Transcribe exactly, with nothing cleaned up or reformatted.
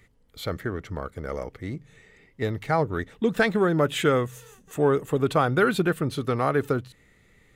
Samfiru Tumarkin, L L P, in Calgary. Luke, thank you very much uh, for, for the time. There is a difference, is there not, if there's